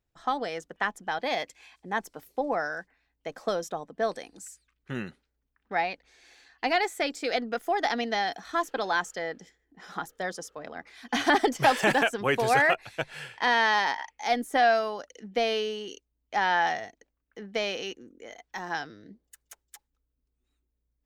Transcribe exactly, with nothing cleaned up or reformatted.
hallways, but that's about it. And that's before they closed all the buildings. Hmm. Right? I got to say, too, and before that, I mean, the hospital lasted, oh, there's a spoiler, until two thousand four. uh, and so they, uh, they, um,